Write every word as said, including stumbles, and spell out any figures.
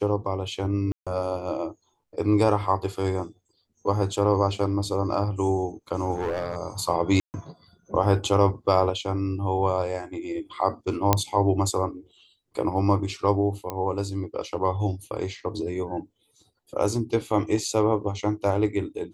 شرب علشان آه، انجرح عاطفيا، واحد شرب عشان مثلا أهله كانوا آه، صعبين، واحد شرب علشان هو يعني حب إن هو أصحابه مثلا كانوا هما بيشربوا فهو لازم يبقى شبههم فيشرب زيهم. فلازم تفهم إيه السبب عشان تعالج ال-